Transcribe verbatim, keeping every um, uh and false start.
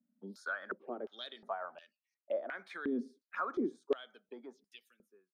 in a product-led environment. And I'm curious, how would you describe the biggest differences